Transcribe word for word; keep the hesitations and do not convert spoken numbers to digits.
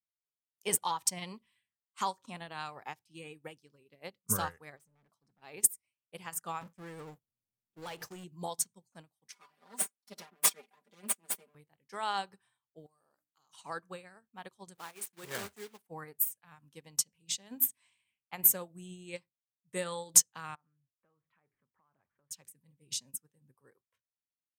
is often Health Canada or F D A regulated right. software as a medical device. It has gone through likely multiple clinical trials to demonstrate evidence in the same way that a drug or a hardware medical device would yeah. go through before it's um, given to patients. And so we build um, those types of products, those types of innovations within the group.